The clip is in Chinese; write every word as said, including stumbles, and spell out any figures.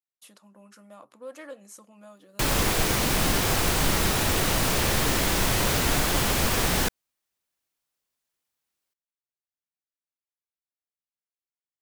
趋同中之妙。不过这个你似乎没有觉得。